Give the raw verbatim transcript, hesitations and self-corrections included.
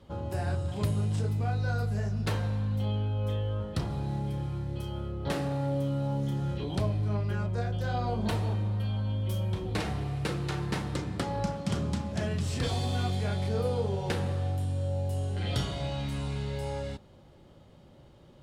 That woman took my loving. Walk on out that door. And it sure enough got cold.